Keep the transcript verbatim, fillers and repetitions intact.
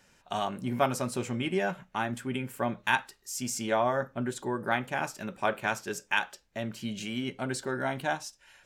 Um, you can find us on social media. I'm tweeting from at C C R underscore grindcast, and the podcast is at M T G underscore grindcast.